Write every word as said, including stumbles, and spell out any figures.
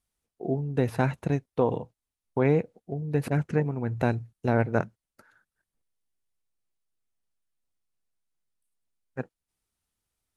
Un desastre todo. Fue un desastre monumental, la verdad.